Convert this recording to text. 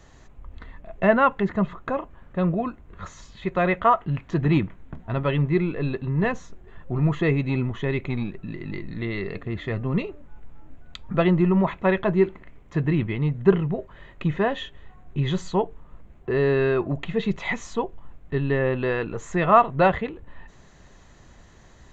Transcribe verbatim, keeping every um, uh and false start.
انا بقيت كنفكر كنقول خص شي طريقه للتدريب. انا باغي ندير الناس والمشاهدين المشاركين اللي كيشاهدوني باغي ندير لهم واحد الطريقه ديال التدريب، يعني يدربوا كيفاش يجصوا أه وكيفاش يتحسوا الصغار داخل